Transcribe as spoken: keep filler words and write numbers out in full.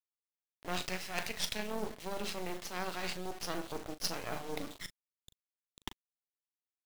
Nach der Fertigstellung wurde von den zahlreichen Nutzern Brückenzoll erhoben.